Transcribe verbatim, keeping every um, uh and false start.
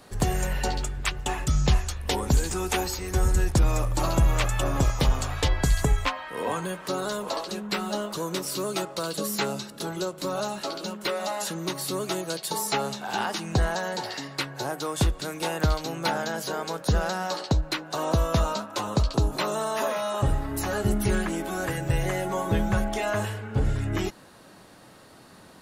오늘도 다시 너를 떠 오늘 밤 고민 속에 빠졌어 둘러봐 침묵 속에 갇혔어 아직 난 하고 싶은 게 너무 많아서 못 자 따뜻한 이불에 내 몸을 맡겨